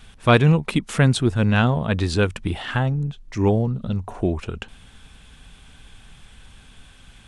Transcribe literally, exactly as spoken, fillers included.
If I do not keep friends with her now, I deserve to be hanged, drawn, and quartered.